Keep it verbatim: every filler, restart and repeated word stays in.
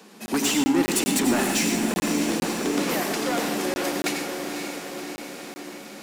with humidity to match.